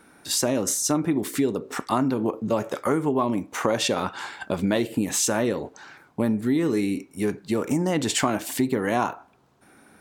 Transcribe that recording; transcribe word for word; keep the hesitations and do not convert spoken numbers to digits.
sales, some people feel the under like the overwhelming pressure of making a sale, when really you're you're in there just trying to figure out